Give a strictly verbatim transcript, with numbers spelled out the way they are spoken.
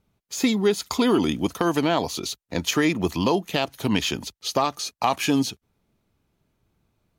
See risk clearly with Curve Analysis and trade with low-capped commissions, stocks, options,